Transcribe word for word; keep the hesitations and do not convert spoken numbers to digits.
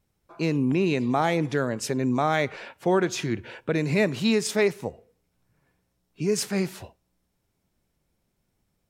in me, in my endurance, and in my fortitude, but in him. He is faithful. He is faithful.